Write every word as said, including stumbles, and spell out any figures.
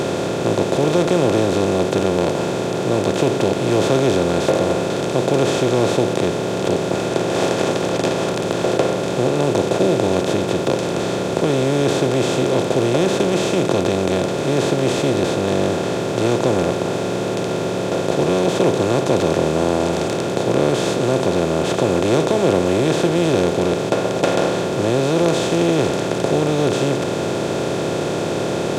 なんかこれだけの連座になってればなんかちょっと良さげじゃないですか。あ、これシガーソケット、なんか工具がついてた。これ ユーエスビー-C、 あ、これ ユーエスビー-C か、電源 ユーエスビー-C ですね。リアカメラ、これはおそらく中だろうな。これは中だな。しかもリアカメラも ユーエスビー だよ。これ珍しい。これが G